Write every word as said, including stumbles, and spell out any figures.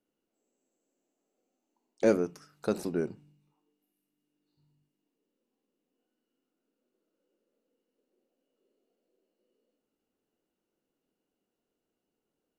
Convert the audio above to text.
Evet, katılıyorum.